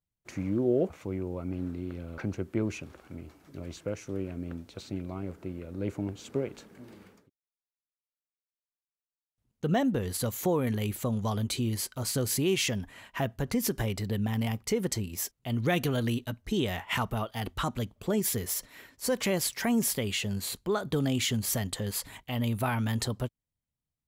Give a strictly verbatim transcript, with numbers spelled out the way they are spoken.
To you all for your, I mean, the uh, contribution. I mean, you know, especially, I mean, just in line of the uh, Lei Feng spirit. The members of Foreign Lei Feng Volunteers Association have participated in many activities and regularly appear help out at public places, such as train stations, blood donation centers, and environmental